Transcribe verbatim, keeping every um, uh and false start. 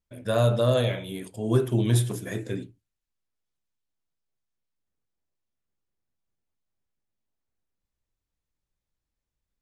ده ده يعني قوته وميزته في الحته دي.